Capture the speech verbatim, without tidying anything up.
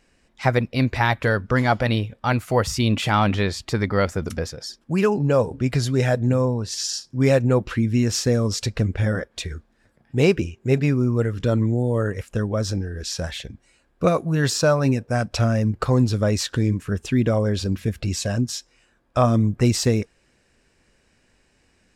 have an impact or bring up any unforeseen challenges to the growth of the business? We don't know because we had no we had no previous sales to compare it to. Maybe, maybe we would have done more if there wasn't a recession. But we were selling at that time cones of ice cream for three dollars and fifty cents. Um, they say